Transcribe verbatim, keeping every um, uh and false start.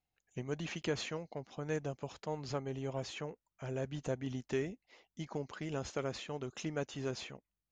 Les modifications comprenaient d'importantes améliorations à l'habitabilité, y compris l'installation de climatisation.